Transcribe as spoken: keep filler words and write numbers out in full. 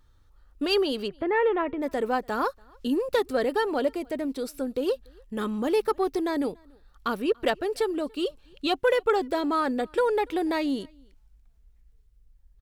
మేం ఈ విత్తనాలు నాటిన తర్వాత ఇంత త్వరగా మొలకెత్తడం చూస్తుంటే నమ్మలేకపోతున్నాను. అవి ప్రపంచంలోకి ఎప్పుడెప్పుడొద్దామా అన్నట్లు ఉన్నట్లున్నాయి!